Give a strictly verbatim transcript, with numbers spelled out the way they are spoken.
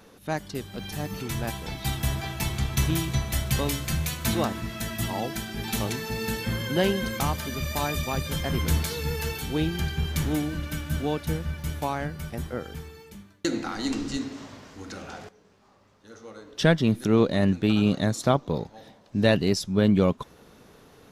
effective attacking methods. 披、风、钻、逃、腾 named after the five vital elements: wind, wood, water, fire, and earth. 应打应进，无遮拦。 Charging through and being unstoppable, that is when your